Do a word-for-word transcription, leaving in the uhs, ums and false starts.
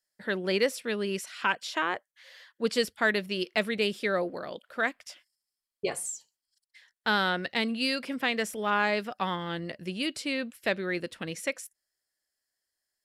her latest release, Hot Shot, which is part of the Everyday Hero world, correct? Yes. Um, and you can find us live on the YouTube, February the twenty-sixth.